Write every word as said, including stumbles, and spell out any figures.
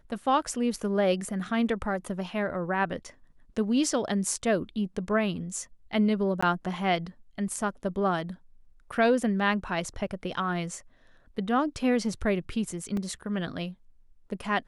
The fox leaves the legs and hinder parts of a hare or rabbit. The weasel and stoat eat the brains, and nibble about the head, and suck the blood. Crows and magpies peck at the eyes. The dog tears his prey to pieces indiscriminately. The cat